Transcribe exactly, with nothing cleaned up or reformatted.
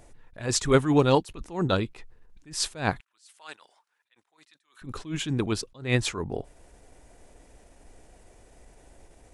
As to everyone else but Thorndyke, this fact was final and pointed to a conclusion that was unanswerable.